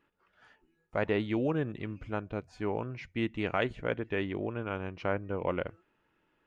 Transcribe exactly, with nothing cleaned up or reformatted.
Bei der Ionenimplantation spielt die Reichweite der Ionen eine entscheidende Rolle.